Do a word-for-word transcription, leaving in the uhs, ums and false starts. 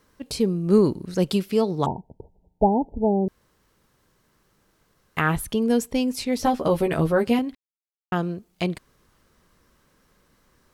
to move, like you feel lost. That's when asking those things to yourself over and over again, um, and